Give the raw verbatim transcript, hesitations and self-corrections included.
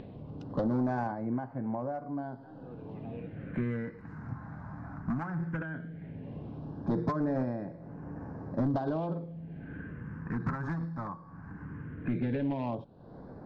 con una imagen moderna que muestra, que pone en valor el proyecto que queremos